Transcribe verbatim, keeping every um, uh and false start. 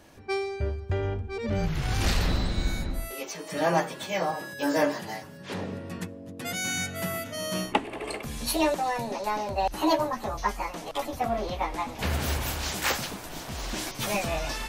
이게 참 드라마틱해요. 여자는 달라요. 칠 년 동안 만나는데 세네 번밖에 못 봤다는데 현실적으로 이해가 안 가는 거예요. 네네.